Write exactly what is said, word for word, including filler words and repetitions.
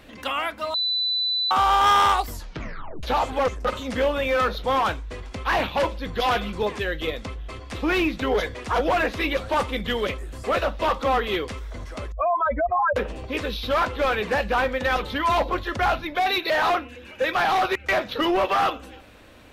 Gargoyles! Top of our fucking building in our spawn. I hope to God you go up there again. Please do it. I want to see you fucking do it. Where the fuck are you? Oh my God! He's a shotgun. Is that Diamond now too? Oh, put your bouncing Betty down. They might only have two of them.